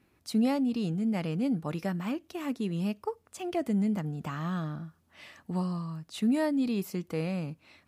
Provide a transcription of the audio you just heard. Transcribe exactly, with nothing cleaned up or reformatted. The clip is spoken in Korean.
중요한 일이 있는 날에는 머리가 맑게 하기 위해 꼭 챙겨 듣는답니다. 와, 중요한 일이 있을 때